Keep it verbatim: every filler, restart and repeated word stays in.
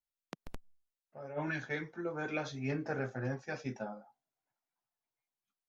Para un ejemplo, ver la siguiente referencia citada.